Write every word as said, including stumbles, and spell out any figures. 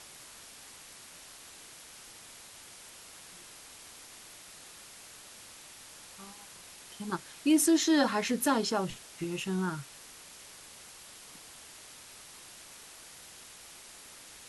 天呐，意思是还是在校学生啊？